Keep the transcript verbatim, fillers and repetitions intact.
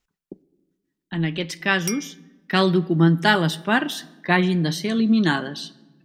En aquests casos, cal documentar les parts que hagin de ser eliminades.